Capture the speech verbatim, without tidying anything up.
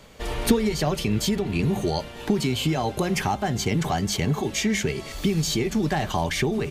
作业小艇机动灵活，不仅需要观察半前船前后吃水，并协助带好首尾